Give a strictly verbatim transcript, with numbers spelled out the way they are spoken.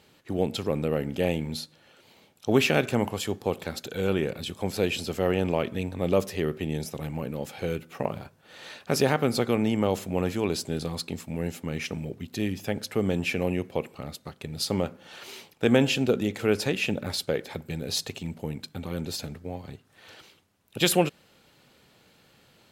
who want to run their own games. I wish I had come across your podcast earlier, as your conversations are very enlightening and I love to hear opinions that I might not have heard prior. As it happens, I got an email from one of your listeners asking for more information on what we do, thanks to a mention on your podcast back in the summer. They mentioned that the accreditation aspect had been a sticking point, and I understand why. I just wanted